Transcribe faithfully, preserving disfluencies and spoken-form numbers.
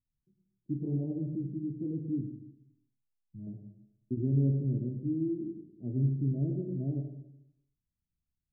que promovem suicídios coletivos, né? Do gênero assim, a gente, a gente se nega, né?